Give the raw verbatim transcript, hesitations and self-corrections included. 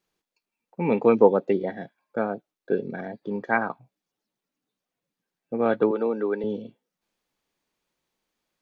ก็เหมือนคนปกติอะครับ ก็ตื่นมากินข้าว แล้วก็ดูนู่นดูนี่